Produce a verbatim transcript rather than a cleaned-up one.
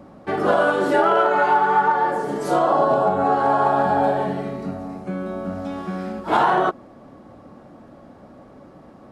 Close your eyes, it's alright.